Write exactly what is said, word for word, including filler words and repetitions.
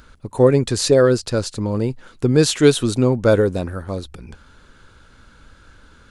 According to Sarah's testimony, the mistress was no better than her husband.